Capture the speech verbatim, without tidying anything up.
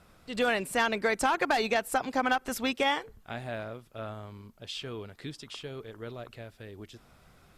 You're doing and sounding great. Talk about it. You got something coming up this weekend? I have um, a show, an acoustic show at Red Light Cafe, which is